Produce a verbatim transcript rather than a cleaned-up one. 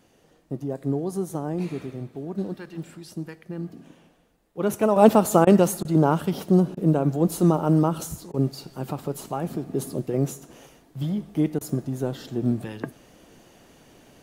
eine Diagnose sein, die dir den Boden unter den Füßen wegnimmt. Oder es kann auch einfach sein, dass du die Nachrichten in deinem Wohnzimmer anmachst und einfach verzweifelt bist und denkst, wie geht es mit dieser schlimmen Welt?